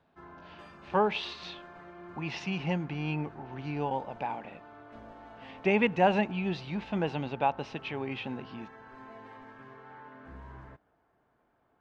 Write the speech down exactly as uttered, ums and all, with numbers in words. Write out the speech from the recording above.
First, we see him being real about it. David doesn't use euphemisms about the situation that he's in.